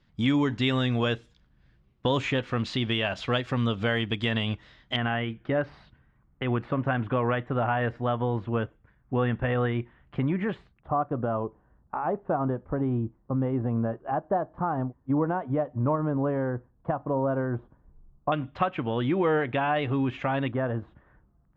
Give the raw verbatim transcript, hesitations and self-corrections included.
you were dealing with bullshit from C V S right from the very beginning. And I guess it would sometimes go right to the highest levels with William Paley. Can you just talk about, I found it pretty amazing that at that time, you were not yet Norman Lear, capital letters, untouchable. You were a guy who was trying to get his